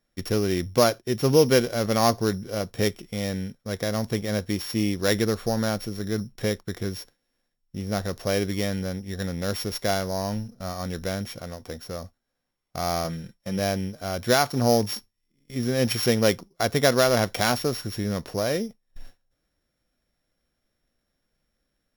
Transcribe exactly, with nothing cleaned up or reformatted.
utility, but it's a little bit of an awkward uh, pick in, like, I don't think N F B C regular formats is a good pick because he's not going to play to begin. Then you're going to nurse this guy along uh, on your bench. I don't think so. Um, and then uh, draft and holds, he's an interesting, like, I think I'd rather have Casas because he's going to play.